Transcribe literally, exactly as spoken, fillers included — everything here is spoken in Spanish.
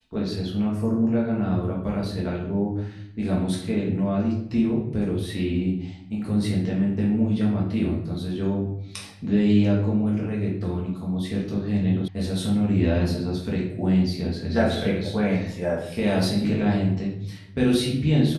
pues es una fórmula ganadora para hacer algo, digamos que no adictivo, pero sí inconscientemente muy llamativo. Entonces yo veía como el reggaetón y como ciertos géneros, esas sonoridades, esas frecuencias, Las esos, es- frecuencias, que sí, hacen que la sí. gente, pero sí pienso